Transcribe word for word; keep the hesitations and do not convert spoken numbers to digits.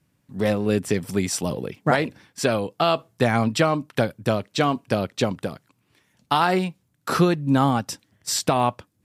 relatively slowly, right? right? So up, down, jump, duck, duck, jump, duck, jump, duck. I could not stop